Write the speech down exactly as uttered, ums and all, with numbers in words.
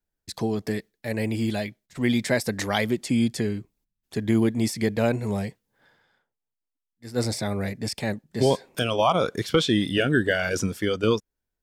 he's cool with it. And then he like really tries to drive it to you to to do what needs to get done. I'm like, this doesn't sound right. This can't. This... Well, and a lot of, especially younger guys in the field, they'll